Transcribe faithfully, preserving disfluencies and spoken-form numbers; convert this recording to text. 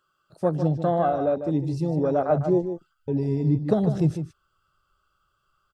Chaque fois que j'entends à la télévision ou à la radio les, les camps de réfugiés